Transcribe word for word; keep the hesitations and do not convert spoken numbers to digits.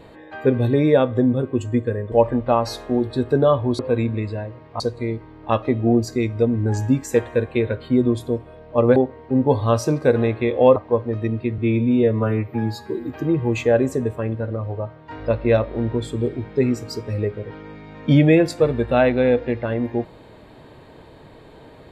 फिर भले ही आप दिन भर कुछ भी करें, इम्पोर्टेंट टास्क को जितना हो करीब ले जाए आ सके, आपके गोल्स के एकदम नज़दीक सेट करके रखिए दोस्तों, और वह उनको हासिल करने के और आपको अपने दिन के डेली एम आई टीज को इतनी होशियारी से डिफाइन करना होगा ताकि आप उनको सुबह उठते ही सबसे पहले करें। ईमेल्स पर बिताए गए अपने टाइम को